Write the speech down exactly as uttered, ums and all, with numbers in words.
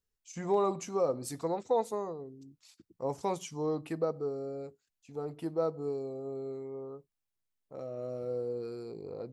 Suivant là où tu vas, mais c'est comme en France, hein. En France, tu vas au kebab, euh, tu vas à un kebab euh, euh,